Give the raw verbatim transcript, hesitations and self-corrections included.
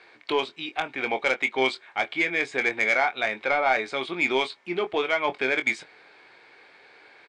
y antidemocráticos, a quienes se les negará la entrada a Estados Unidos y no podrán obtener visa.